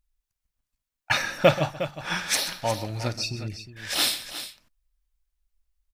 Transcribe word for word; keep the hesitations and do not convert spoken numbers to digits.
아, 농사 취미.